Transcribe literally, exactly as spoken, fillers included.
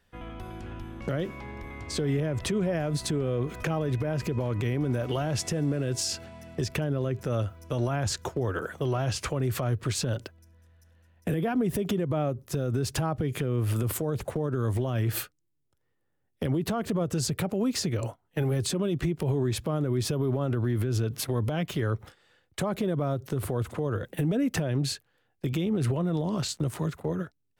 right? So you have two halves to a college basketball game, and that last ten minutes is kind of like the, the last quarter, the last twenty-five percent. And it got me thinking about uh, this topic of the fourth quarter of life. And we talked about this a couple weeks ago, and we had so many people who responded, we said we wanted to revisit. So we're back here talking about the fourth quarter. And many times the game is won and lost in the fourth quarter.